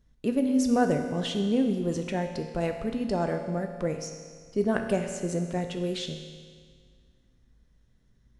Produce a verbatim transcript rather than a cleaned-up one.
Even his mother, while she knew he was attracted by a pretty daughter of Mark Brace, did not guess his infatuation.